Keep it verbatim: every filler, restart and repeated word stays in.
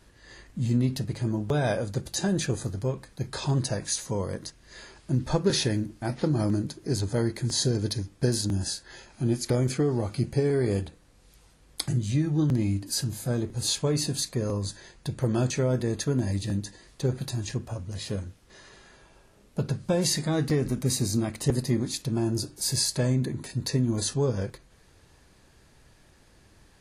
You need to become aware of the potential for the book, the context for it. And publishing, at the moment, is a very conservative business, and it's going through a rocky period. And you will need some fairly persuasive skills to promote your idea to an agent, to a potential publisher. But the basic idea that this is an activity which demands sustained and continuous work